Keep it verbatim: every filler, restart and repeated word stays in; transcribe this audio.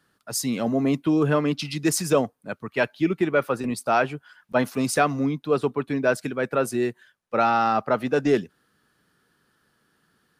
assim, é um momento realmente de decisão, né? Porque aquilo que ele vai fazer no estágio vai influenciar muito as oportunidades que ele vai trazer para a vida dele.